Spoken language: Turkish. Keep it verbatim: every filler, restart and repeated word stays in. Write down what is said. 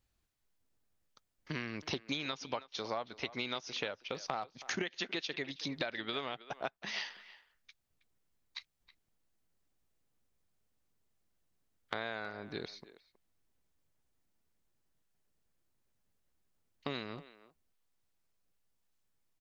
Hmm, tekniği nasıl bakacağız abi? Tekniği nasıl şey yapacağız? Ha, kürek çeke çeke Vikingler gibi değil mi? He diyorsun. Hmm.